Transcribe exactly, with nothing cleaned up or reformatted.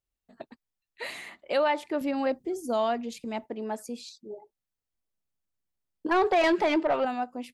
Eu acho que eu vi um episódio, acho que minha prima assistia. Não tenho, não tenho problema com